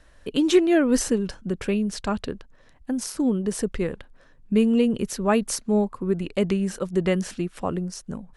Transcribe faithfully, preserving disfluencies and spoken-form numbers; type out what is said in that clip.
The engineer whistled, the train started, and soon disappeared, mingling its white smoke with the eddies of the densely falling snow.